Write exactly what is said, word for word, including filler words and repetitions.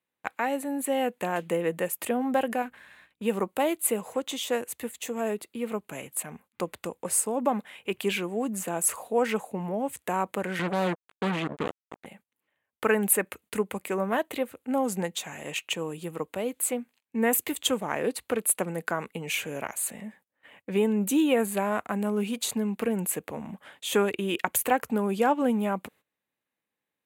Айзензе та Девіда Стрьомберга європейці охочіше співчувають європейцям, тобто особам, які живуть за схожих умов та переживають схожі досвіди. Принцип трупокілометрів не означає, що європейці не співчувають представникам іншої раси. Він діє за аналогічним принципом, що і абстрактне уявлення